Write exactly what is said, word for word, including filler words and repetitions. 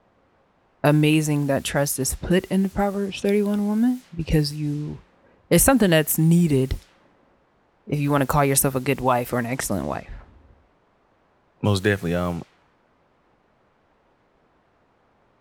amazing that trust is put in the Proverbs thirty-one woman, because you, it's something that's needed if you want to call yourself a good wife or an excellent wife. Most definitely. Um,